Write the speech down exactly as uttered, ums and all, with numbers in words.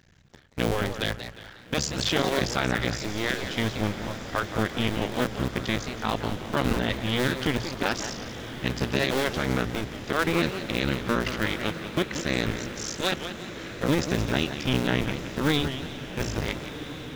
No worries there. This is the show where I sign our guests of the year to choose one hardcore emo or Puka J C album from that year to discuss. And today we're talking about the thirtieth anniversary of Quicksand's Slip, released in nineteen ninety-three. This is a